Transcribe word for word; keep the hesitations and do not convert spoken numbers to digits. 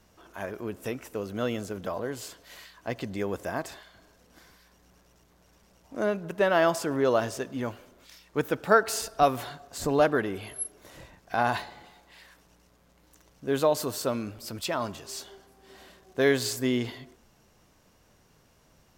I would think those millions of dollars, I could deal with that. Uh, but then I also realized that, you know, with the perks of celebrity, uh, there's also some, some challenges. There's the